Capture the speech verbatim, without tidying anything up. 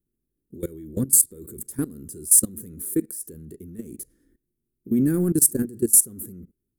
Where we once spoke of talent as something fixed and innate, we now understand it as something